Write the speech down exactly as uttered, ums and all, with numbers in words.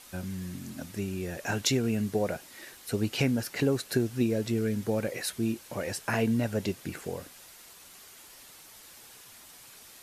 um, the uh, Algerian border. So we came as close to the Algerian border as we or as I never did before.